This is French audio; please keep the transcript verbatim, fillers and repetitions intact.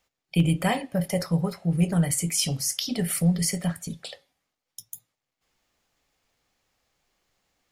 Les détails peuvent être retrouvés dans la section ski de fond de cet article.